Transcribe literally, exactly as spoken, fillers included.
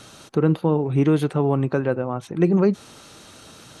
तुरंत वो हीरो जो था वो निकल जाता है वहां से, लेकिन वही